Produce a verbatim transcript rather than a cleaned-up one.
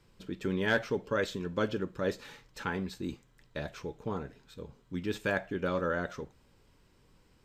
between the actual price and your budgeted price times the actual quantity. So we just factored out our actual